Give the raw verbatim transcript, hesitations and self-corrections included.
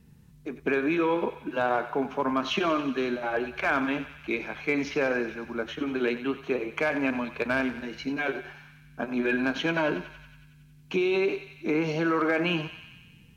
eh, previó la conformación de la ARICAME, que es Agencia de Regulación de la Industria del Cáñamo y Cannabis Medicinal a nivel nacional, que es el organismo